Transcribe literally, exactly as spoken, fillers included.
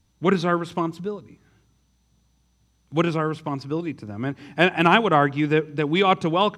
What is our responsibility? What is our responsibility to them? And, and, and I would argue that, that we ought to welcome